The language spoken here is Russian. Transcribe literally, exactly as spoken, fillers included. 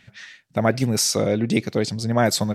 Там один из людей, который этим занимается, он